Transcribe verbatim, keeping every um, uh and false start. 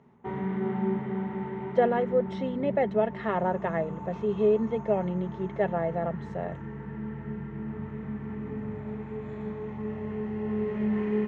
Dylai fod tri neu bedwar car ar gael, felly hen ddigon i ni gyd gyrraedd ar amser.